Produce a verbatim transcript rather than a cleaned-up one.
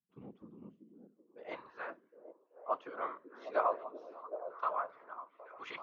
Ve elinize atıyorum silah aldınız. Tabancayla bu şekilde.